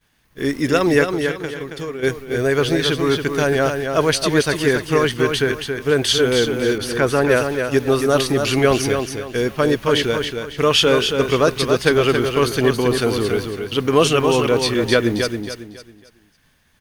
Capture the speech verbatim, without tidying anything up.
I dla mnie, jako dziennikarza kultury, najważniejsze były pytania, a właściwie takie prośby, czy wręcz wskazania jednoznacznie brzmiące. Panie pośle, proszę doprowadźcie do tego, żeby w Polsce nie było cenzury, żeby można było grać Dziady Miski.